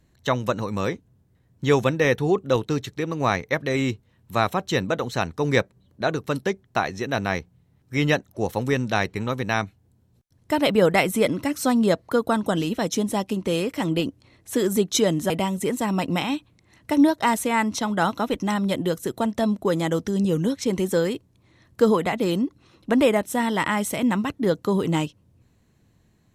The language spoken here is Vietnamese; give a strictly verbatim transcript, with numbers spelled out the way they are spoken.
Trong vận hội mới, nhiều vấn đề thu hút đầu tư trực tiếp nước ngoài F D I và phát triển bất động sản công nghiệp đã được phân tích tại diễn đàn này, ghi nhận của phóng viên Đài Tiếng nói Việt Nam. Các đại biểu đại diện các doanh nghiệp, cơ quan quản lý và chuyên gia kinh tế khẳng định sự dịch chuyển đang diễn ra mạnh mẽ. Các nước a sê an, trong đó có Việt Nam, nhận được sự quan tâm của nhà đầu tư nhiều nước trên thế giới. Cơ hội đã đến, vấn đề đặt ra là ai sẽ nắm bắt được cơ hội này.